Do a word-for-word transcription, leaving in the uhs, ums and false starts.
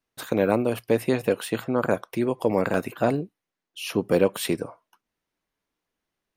generando especies de oxígeno reactivo como radical superóxido.